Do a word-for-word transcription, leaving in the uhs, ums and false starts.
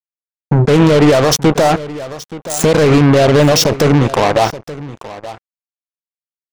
Behin hori adostuta, zer egin behar den oso teknikoa da.